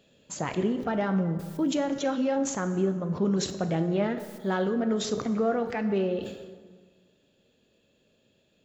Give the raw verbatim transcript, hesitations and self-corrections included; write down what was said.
Sairi padamu, ujar Chohyong sambil menghunus pedangnya, lalu menusuk tenggorokan B.